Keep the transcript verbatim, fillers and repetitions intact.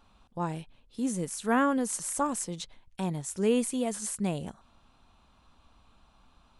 Why, he's as round as a sausage and as lazy as a snail."